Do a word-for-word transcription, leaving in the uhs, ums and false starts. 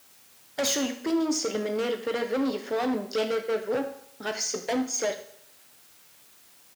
Acu yewwin inselmen irefrafen yeffɣen mgal adabu ɣef ssebba n tsertit.